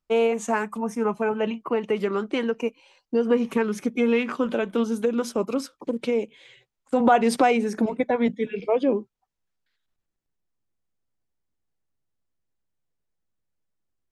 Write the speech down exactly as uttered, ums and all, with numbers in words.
esa, como si uno fuera un delincuente. Yo no entiendo que los mexicanos que tienen en contra entonces de los otros, porque son varios países como que también tienen rollo.